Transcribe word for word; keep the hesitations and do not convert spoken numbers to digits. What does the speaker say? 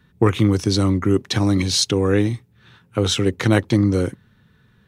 working with his own group, telling his story. I was sort of connecting the